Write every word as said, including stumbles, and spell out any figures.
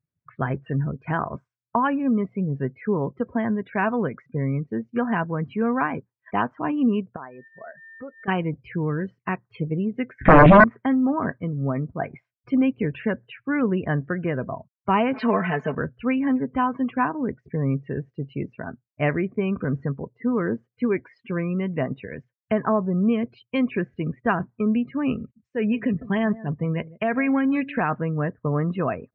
flights and hotels. All you're missing is a tool to plan the travel experiences you'll have once you arrive. That's why you need Viator. Book guided tours, activities, excursions, and more in one place to make your trip truly unforgettable. Viator has over three hundred thousand travel experiences to choose from. Everything from simple tours to extreme adventures, and all the niche, interesting stuff in between. So you can plan something that everyone you're traveling with will enjoy.